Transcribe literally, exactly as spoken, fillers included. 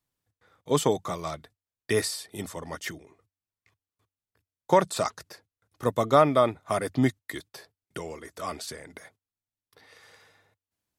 och så kallad desinformation. Kort sagt, propagandan har ett mycket dåligt anseende.